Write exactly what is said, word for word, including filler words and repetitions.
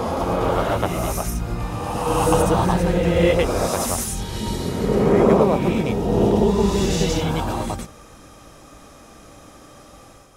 ます。明日朝にかけて動かします。夜は特に東北を中心に活発。